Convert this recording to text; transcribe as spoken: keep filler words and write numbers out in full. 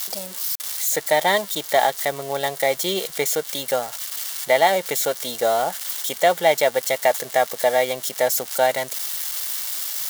Dan sekarang kita akan mengulang kaji episod tiga. Dalam episod tiga, kita belajar bercakap tentang perkara yang kita suka dan